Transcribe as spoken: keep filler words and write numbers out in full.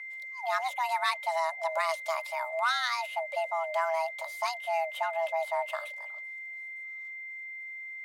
You know, I'm just going to get right to the, the brass tacks here. Why should people donate to Saint Jude Children's Research Hospital?